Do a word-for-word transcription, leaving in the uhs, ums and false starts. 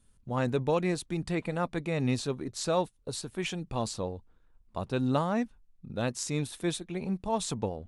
Why the body has been taken up again is of itself a sufficient puzzle, but alive? That seems physically impossible.